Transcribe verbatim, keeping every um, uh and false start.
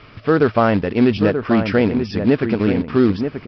Further find that ImageNet pre-training significantly improves